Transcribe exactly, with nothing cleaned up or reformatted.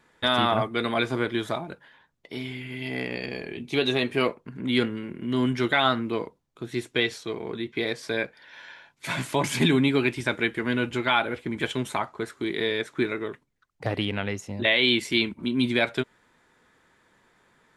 Ah, bene o male saperli usare. E tipo ad esempio, io n- non giocando così spesso di P S, forse è l'unico che ti saprei più o meno giocare perché mi piace un sacco è, Squi- è Squirrel. Carina lei, sì. Lei sì, mi, mi diverte